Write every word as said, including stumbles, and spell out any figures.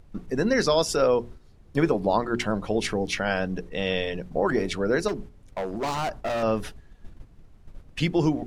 And then there's also maybe the longer term cultural trend in mortgage where there's a, a lot of people who